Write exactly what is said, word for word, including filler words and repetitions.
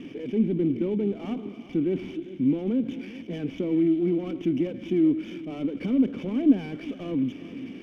things have been building up to this moment, and so we, we want to get to uh, the, kind of the climax of